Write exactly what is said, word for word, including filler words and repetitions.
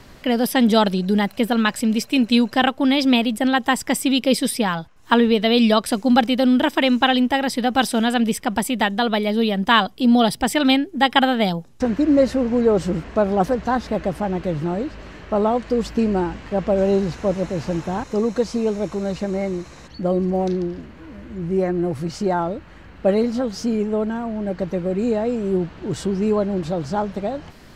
Creador Sant Jordi, donat que és el màxim distintiu que reconeix mèrits en la tasca cívica i social. El Viver de Bell-lloc s'ha convertit en un referent per a la integració de persones amb discapacitat del Vallès Oriental i molt especialment de Cardedeu. Sentim més orgullosos per la tasca que fan aquests nois, per l'autoestima que per a ells pot representar, tot el que sigui el reconeixement del món, diguem-ne, oficial, per ells els hi dona una categoria i s'ho diuen uns als altres.